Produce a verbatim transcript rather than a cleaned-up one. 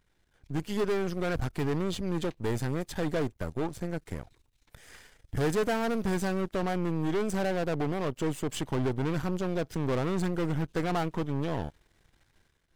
느끼게 되는 순간에 받게 되는 심리적 내상의 차이가 있다고 생각해요. 배제당하는 대상을 떠맡는 일은 살아가다 보면 어쩔 수 없이 걸려드는 함정 같은 거라는 생각을 할 때가 많거든요.